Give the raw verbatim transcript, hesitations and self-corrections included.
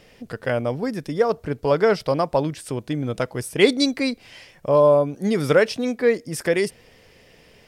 какая она выйдет. И я вот предполагаю, что она получится вот именно такой средненькой, э, невзрачненькой и, скорее